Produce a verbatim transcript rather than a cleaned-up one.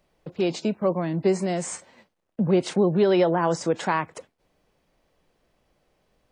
a PhD program in business, which will really allow us to attract